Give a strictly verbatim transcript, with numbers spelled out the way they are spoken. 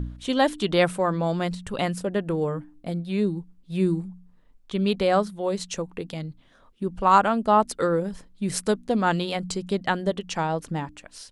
She left you there for a moment to answer the door, and you, you, Jimmie Dale's voice choked again. You plot on God's earth, you slip the money and ticket under the child's mattress.